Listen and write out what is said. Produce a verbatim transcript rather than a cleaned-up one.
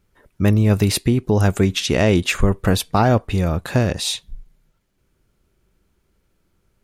Many of these people have reached the age where presbyopia occurs.